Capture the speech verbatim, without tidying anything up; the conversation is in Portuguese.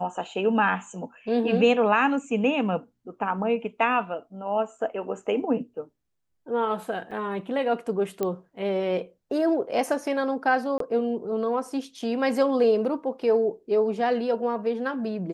nossa, achei o máximo. Uhum. E vendo lá no cinema, do tamanho que tava, nossa, eu gostei muito. Nossa, ai, que legal que tu gostou. É, eu, essa cena, no caso, eu, eu não assisti, mas eu lembro, porque eu, eu já li alguma vez na Bíblia.